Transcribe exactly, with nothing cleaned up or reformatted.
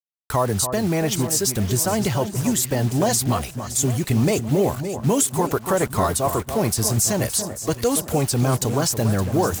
Card and spend management system designed to help you spend less money so you can make more. Most corporate credit cards offer points as incentives, but those points amount to less than their worth